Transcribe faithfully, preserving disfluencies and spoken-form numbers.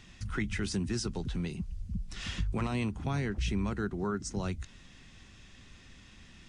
creatures invisible to me. When I inquired, she muttered words like,